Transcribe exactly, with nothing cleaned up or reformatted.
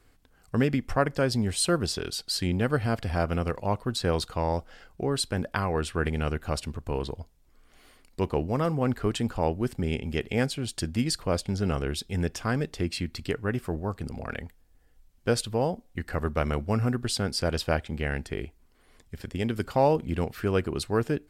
Or maybe productizing your services so you never have to have another awkward sales call or spend hours writing another custom proposal. Book a one-on-one coaching call with me and get answers to these questions and others in the time it takes you to get ready for work in the morning. Best of all, you're covered by my one hundred percent satisfaction guarantee. If at the end of the call you don't feel like it was worth it,